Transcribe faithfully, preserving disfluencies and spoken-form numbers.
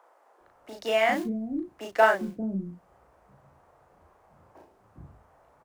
began, begun.